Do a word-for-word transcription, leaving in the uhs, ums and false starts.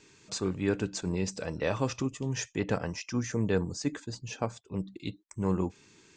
absolvierte zunächst ein Lehrerstudium, später ein Studium der Musikwissenschaft und Ethnologie.